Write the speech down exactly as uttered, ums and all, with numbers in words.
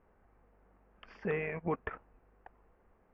Say wood.